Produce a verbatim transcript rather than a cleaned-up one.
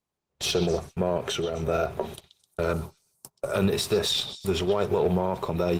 similar marks around there. Um, and it's this, there's a white little mark on there.